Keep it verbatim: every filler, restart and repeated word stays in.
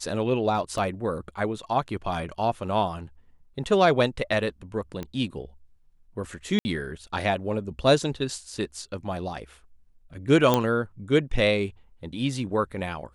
and a little outside work, I was occupied off and on until I went to edit the Brooklyn Eagle, where for two years I had one of the pleasantest sits of my life. A good owner, good pay, and easy work and hours.